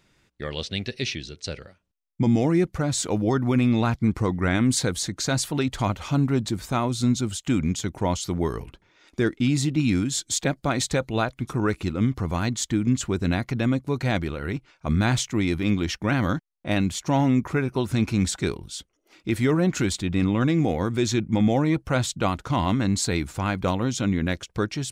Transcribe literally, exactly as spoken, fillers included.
You're listening to Issues, et cetera. Memoria Press award-winning Latin programs have successfully taught hundreds of thousands of students across the world. Their easy-to-use, step-by-step Latin curriculum provides students with an academic vocabulary, a mastery of English grammar, and strong critical thinking skills. If you're interested in learning more, visit memoria press dot com and save five dollars on your next purchase